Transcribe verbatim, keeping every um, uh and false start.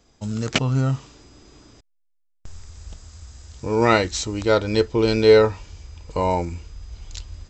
nipple here. Alright, so we got a nipple in there. Um,